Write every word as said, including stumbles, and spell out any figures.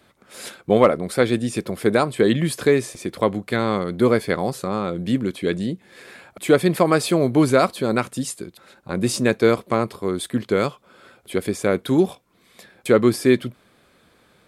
Bon voilà, donc ça j'ai dit c'est ton fait d'armes, tu as illustré ces, ces trois bouquins de référence, hein, Bible tu as dit. Tu as fait une formation aux Beaux-Arts, tu es un artiste, un dessinateur, peintre, sculpteur. Tu as fait ça à Tours. Tu as bossé tout...